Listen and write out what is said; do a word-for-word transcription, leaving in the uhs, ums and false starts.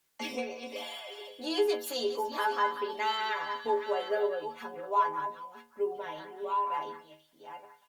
ยี่สิบสี่กุมภาพันธ์ปีหน้าปลุกไว้เลยทั้งวันรู้ไหมว่าอะไรมีเพี้ยน